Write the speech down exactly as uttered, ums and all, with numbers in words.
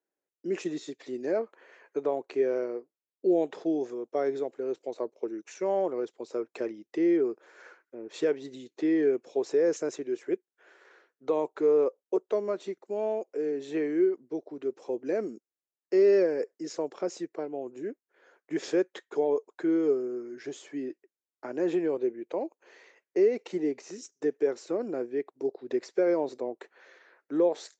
multidisciplinaire, donc heu, où on trouve, euh, par exemple, les responsables production, le responsable qualité, heu heu, fiabilité, heu, process, ainsi de suite. Donc heu, automatiquement, heu, j'ai eu beaucoup de problèmes et heu, ils sont principalement dus du fait qu'en que, heu, je suis un ingénieur débutant et qu'il existe des personnes avec beaucoup d'expérience. Donc, lorsque